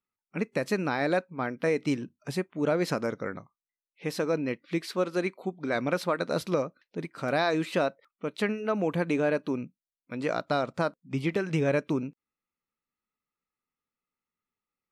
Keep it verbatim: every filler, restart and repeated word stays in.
आणि त्याचे न्यायालयात मांडता येतील असे पुरावे सादर करणं. हे सगळं नेटफ्लिक्सवर जरी खूप ग्लॅमरस वाटत असलं तरी खऱ्या आयुष्यात प्रचंड मोठ्या ढिगाऱ्यातून, म्हणजे आता अर्थात डिजिटल ढिगाऱ्यातून